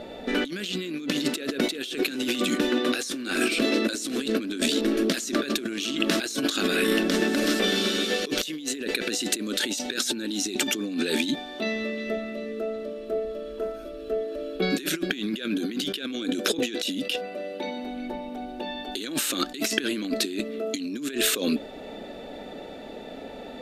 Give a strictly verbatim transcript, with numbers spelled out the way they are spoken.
Imaginez une mobilité adaptée à chaque individu, à son âge, à son rythme de vie, à ses pathologies, à son travail. Optimiser la capacité motrice personnalisée tout au long de la vie. Développer une gamme de médicaments et de probiotiques. Et enfin expérimenter une nouvelle forme